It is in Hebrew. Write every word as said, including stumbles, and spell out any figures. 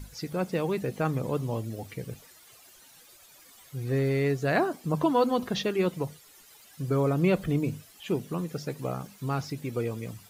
הסיטואציה ההורית הייתה מאוד מאוד מורכבת. וזה היה מקום מאוד מאוד קשה להיות בו, בעולמי הפנימי. שוב, לא מתעסק במה עשיתי ביום יום.